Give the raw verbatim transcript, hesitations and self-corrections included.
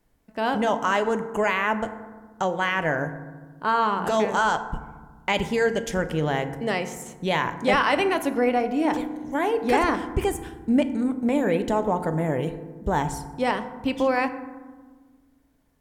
Up? No, I would grab a ladder, ah, go okay. up, adhere the turkey leg. Nice. Yeah. Yeah, it, I think that's a great idea. Yeah, right? Yeah. Because M- Mary, dog walker Mary, bless. Yeah, people were